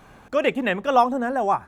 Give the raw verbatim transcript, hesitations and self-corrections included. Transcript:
ก็เด็กที่ไหนมันก็ร้องเท่านั้นแหละว่ะ